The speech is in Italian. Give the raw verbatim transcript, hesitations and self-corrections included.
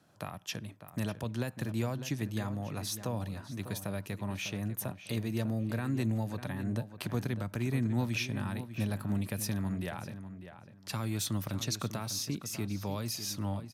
Nella podlettere di oggi vediamo la storia di questa vecchia conoscenza e vediamo un grande nuovo trend che potrebbe aprire nuovi scenari nella comunicazione mondiale. Ciao, io sono Francesco Tassi, C E O di Voice, sono